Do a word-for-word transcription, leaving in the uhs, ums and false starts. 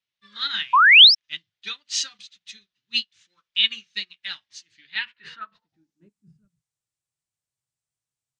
mind, and don't substitute wheat for anything else. If you have to substitute, make the substitute.